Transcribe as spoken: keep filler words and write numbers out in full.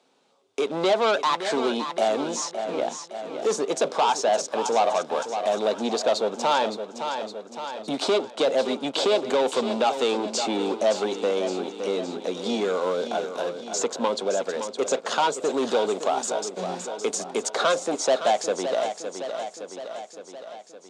It never actually ends. Yeah. This is, it's a process, and it's a lot of hard work. And like we discuss all the time, you can't get every, you can't go from nothing to everything in a year or a, a six months or whatever it is. It's a constantly building process. It's it's constant setbacks every day.